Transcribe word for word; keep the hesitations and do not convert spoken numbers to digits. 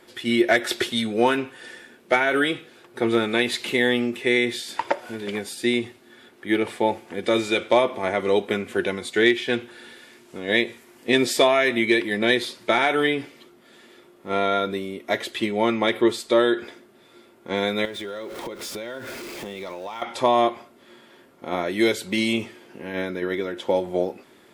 X P one battery. Comes in a nice carrying case, as you can see. Beautiful. It does zip up. I have it open for demonstration. Alright. Inside you get your nice battery, uh, the X P one micro start, and there's your outputs there. And you got a laptop, uh, U S B, and a regular twelve volt